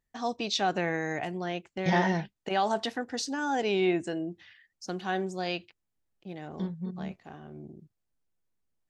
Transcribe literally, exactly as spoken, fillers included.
help each other, and like they're yeah. they all have different personalities, and sometimes like, you know, mm-hmm. like um